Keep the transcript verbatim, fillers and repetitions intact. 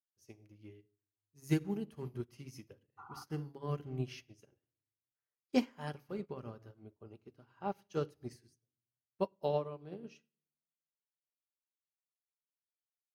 این دیگه زبون تند و تیزی داره، مثل مار نیش میزنه. یه حرفایی بار آدم میکنه که تا هفت جات میسوزه. با آرامش